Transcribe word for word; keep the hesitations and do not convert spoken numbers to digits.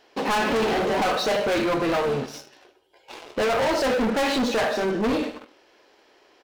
packing and to help separate your belongings. There are also compression straps underneath